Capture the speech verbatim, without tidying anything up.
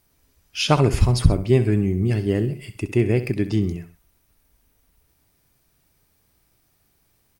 Charles-François Bienvenu Myriel était évêque de Digne.